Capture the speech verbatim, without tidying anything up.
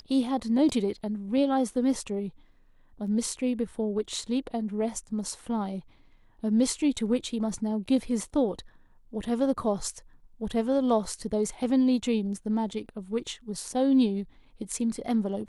He had noted it and realized the mystery, a mystery before which sleep and rest must fly, a mystery to which he must now give his thought, whatever the cost, whatever the loss to those heavenly dreams the magic of which was so new it seemed to envelope